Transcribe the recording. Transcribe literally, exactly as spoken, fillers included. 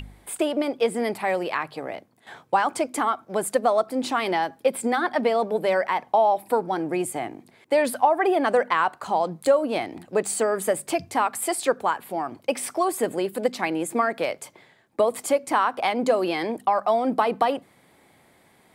statement isn't entirely accurate. While TikTok was developed in China, it's not available there at all for one reason. There's already another app called Douyin, which serves as TikTok's sister platform, exclusively for the Chinese market. Both TikTok and Douyin are owned by Byte.